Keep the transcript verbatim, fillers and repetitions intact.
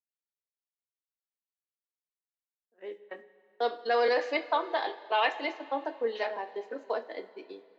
طب لو لفيت طنطا لو عايز تلف طنطا كلّها هتلفّيها في وقت قد إيه؟